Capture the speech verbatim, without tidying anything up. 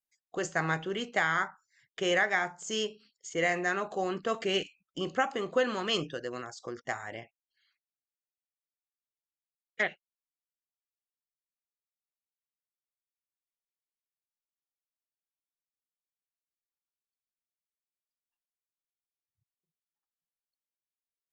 questa maturità, che i ragazzi si rendano conto che in- proprio in quel momento devono ascoltare. Eh,